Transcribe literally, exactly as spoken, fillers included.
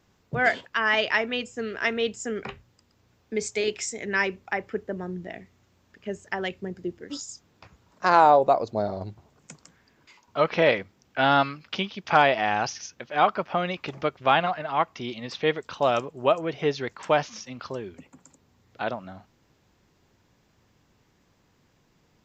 where I I made some I made some mistakes and I I put them on there because I like my bloopers. Ow, that was my arm. Okay. Um, Kinky Pie asks, if Al Capone could book Vinyl and Octi in his favorite club, what would his requests include? I don't know.